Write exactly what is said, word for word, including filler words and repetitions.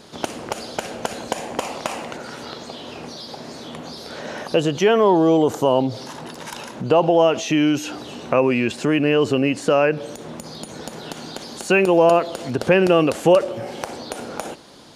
As a general rule of thumb, double aught shoes, I will use three nails on each side. Single aught, depending on the foot,